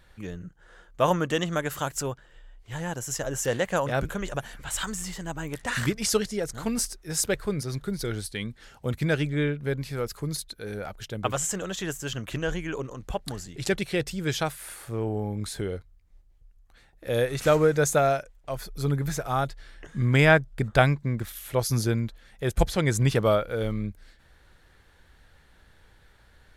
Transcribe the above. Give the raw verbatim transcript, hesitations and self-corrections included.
Warum wird der nicht mal gefragt so, ja, ja, das ist ja alles sehr lecker und ja, bekömmlich, aber was haben sie sich denn dabei gedacht? Wird nicht so richtig als ja? Kunst, das ist bei Kunst, das ist ein künstlerisches Ding. Und Kinderriegel werden nicht so als Kunst äh, abgestempelt. Aber was ist denn der Unterschied zwischen einem Kinderriegel und, und Popmusik? Ich glaube, die kreative Schaffungshöhe. Äh, ich glaube, dass da auf so eine gewisse Art mehr Gedanken geflossen sind. Ja, das Popsong jetzt nicht, aber ähm,